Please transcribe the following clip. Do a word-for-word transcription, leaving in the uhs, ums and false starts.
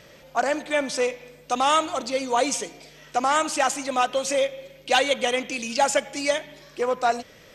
और एमक्यूएम से तमाम और जेयूआई से तमाम सियासी जमातों से क्या ये गारंटी ली जा सकती है कि वो तालीम